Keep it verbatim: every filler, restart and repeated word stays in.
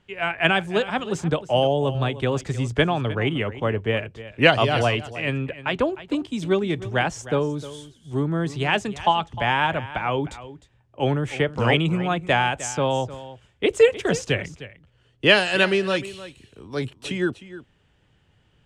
Yeah, and I've li- I haven't listened to all of Mike Gillis because he's been on the radio quite a bit yeah, of yes. late, and I don't think he's really addressed those rumors. He hasn't talked bad about ownership or anything like that, so it's interesting. Yeah, and I mean, like, like to your